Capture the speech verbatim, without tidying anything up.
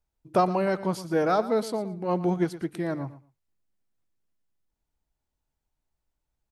O tamanho é considerável ou são hambúrgueres pequenos?